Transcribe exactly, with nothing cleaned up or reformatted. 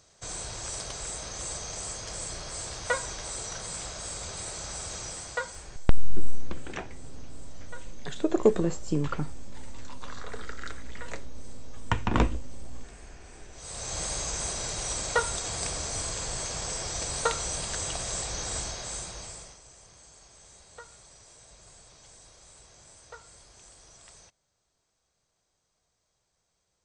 Что такое пластинка?